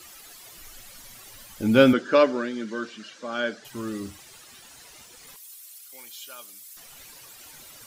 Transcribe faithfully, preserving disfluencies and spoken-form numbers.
And then the covering in verses five through twenty-seven.